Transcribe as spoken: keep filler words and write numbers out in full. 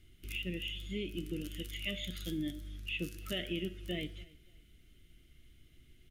Шәара шәзы игәырӷьаҽҳәашаханы шәыгәқәа ирықәтәааит.